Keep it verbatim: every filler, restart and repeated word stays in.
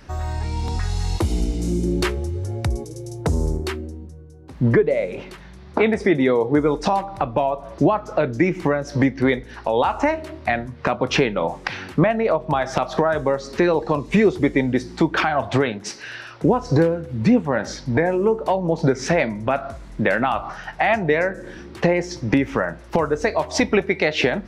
Good day. In this video, we will talk about what's a difference between a latte and cappuccino. Many of my subscribers still confused between these two kind of drinks. What's the difference? They look almost the same, but they're not, and their taste different. For the sake of simplification,